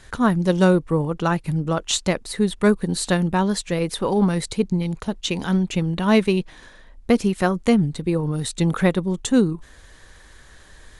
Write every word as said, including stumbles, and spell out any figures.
climbed the low, broad, lichen-blotched steps whose broken stone balustrades were almost hidden in clutching, untrimmed ivy, Betty felt them to be almost incredible too.